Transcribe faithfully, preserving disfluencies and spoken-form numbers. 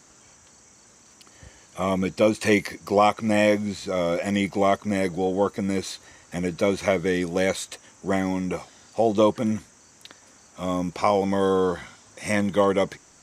Um, it does take Glock mags. Uh, any Glock mag will work in this, and it does have a last round hold open. Um, polymer handguard up